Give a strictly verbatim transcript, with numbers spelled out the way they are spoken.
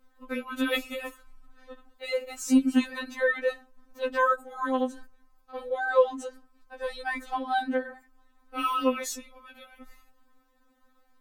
Wait, what did I hear? It, it seems we've entered the dark world. A world that you might call under. Oh, I see what we're doing.